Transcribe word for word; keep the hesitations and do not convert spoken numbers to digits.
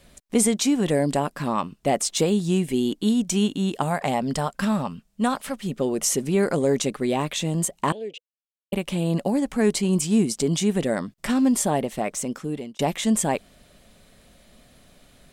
Visit Juvederm dot com. That's J U V E D E R M dot com. Not for people with severe allergic reactions, allergies, lidocaine, or the proteins used in Juvederm. Common side effects include injection site.